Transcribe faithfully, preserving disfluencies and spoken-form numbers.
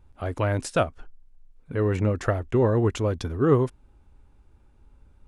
I glanced up. There was no trap door which led to the roof.